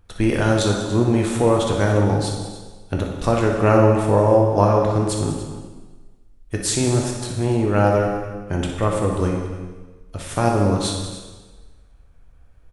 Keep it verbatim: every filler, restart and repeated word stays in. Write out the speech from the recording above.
to be as a gloomy forest of animals, and a pleasure ground for all wild huntsmen. It seemeth to me rather, and preferably, a fathomless